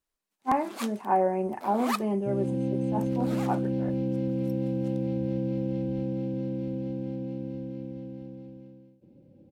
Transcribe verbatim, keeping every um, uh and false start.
Prior to retiring, Alexander was a successful photographer.